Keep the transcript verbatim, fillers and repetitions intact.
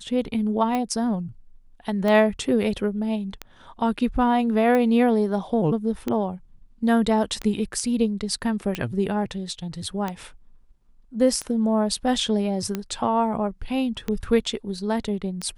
stood in Wyatt's own, and there too it remained, occupying very nearly the whole of the floor, no doubt to the exceeding discomfort of the artist and his wife. This the more especially as the tar or paint with which it was lettered in